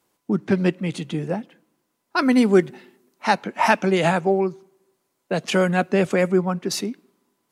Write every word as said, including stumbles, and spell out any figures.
would permit me to do that. I mean, he would hap- happily have all that thrown up there for everyone to see.